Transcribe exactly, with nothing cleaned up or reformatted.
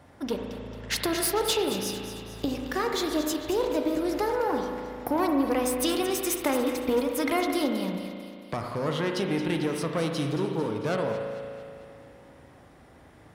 Гетти, что же случилось? И как же я теперь доберусь домой? Конни в растерянности стоит перед заграждением. Похоже, тебе придется пойти другой дорогой.